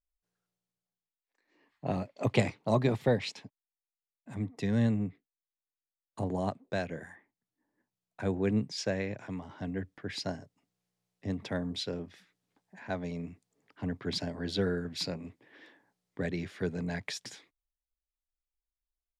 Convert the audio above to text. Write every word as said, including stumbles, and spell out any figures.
Uh, okay, I'll go first. I'm doing a lot better. I wouldn't say I'm one hundred percent in terms of having one hundred percent reserves and ready for the next